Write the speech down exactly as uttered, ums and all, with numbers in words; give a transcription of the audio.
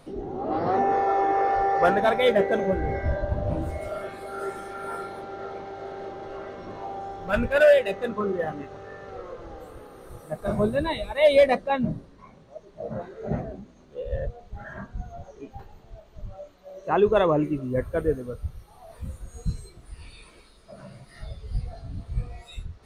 बंद करके ही ढक्कन खोल दो। बंद करो, ये ढक्कन खोल दिया हमने। ढक्कन खोल देना। अरे ये ढक्कन चालू करा, हल्की सी झटका दे दे बस।